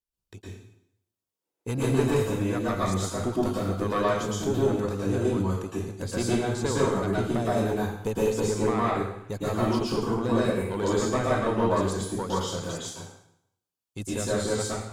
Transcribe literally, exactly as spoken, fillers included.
Ennen tehtävien jakamista puhtaanapitolaitoksen työnjohtaja ilmoitti, että siinä seuraavanakin päivänä Pepe Mari ja Calucho Brulleri olisivat aivan luvallisesti poissa tästä. Itse asiassa